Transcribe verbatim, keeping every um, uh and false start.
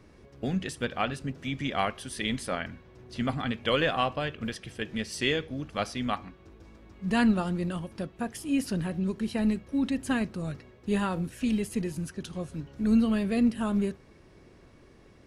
Und es wird alles mit B B R zu sehen sein. Sie machen eine tolle Arbeit und es gefällt mir sehr gut, was sie machen. Dann waren wir noch auf der PAX East und hatten wirklich eine gute Zeit dort. Wir haben viele Citizens getroffen. In unserem Event haben wir